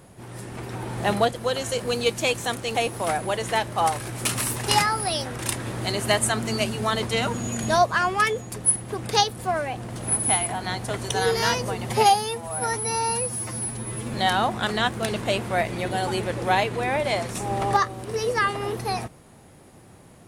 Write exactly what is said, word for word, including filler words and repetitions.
And what what is it when you take something, pay for it? What is that called? Stealing. And is that something that you want to do? Nope, I want to pay for it. Okay, and I told you that Can I'm not I going to pay, pay for, for it. this? No, I'm not going to pay for it, and you're going to leave it right where it is. But please, I want to.